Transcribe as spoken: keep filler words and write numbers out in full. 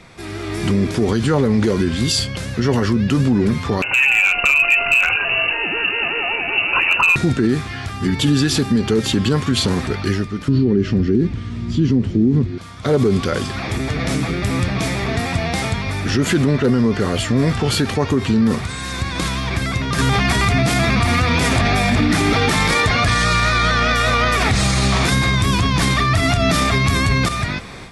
Donc pour réduire la longueur des vis, je rajoute deux boulons pour couper et utiliser cette méthode qui est bien plus simple et je peux toujours les changer si j'en trouve à la bonne taille. Je fais donc la même opération pour ces trois copines.